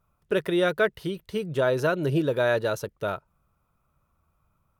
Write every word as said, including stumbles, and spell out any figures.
प्रक्रिया का ठीक ठीक जायज़ा नहीं लगाया जा सकता.